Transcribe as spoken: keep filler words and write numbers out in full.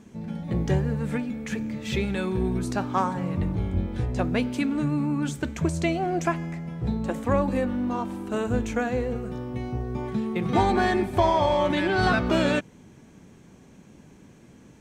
And every trick she knows to hide, to make him lose the twisting track, to throw him off her trail. In woman form, in leopard